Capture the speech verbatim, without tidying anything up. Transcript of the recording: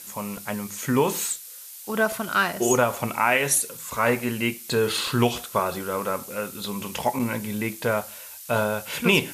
von einem Fluss oder von Eis oder von Eis freigelegte Schlucht quasi oder, oder äh, so, so ein trockengelegter äh, nee,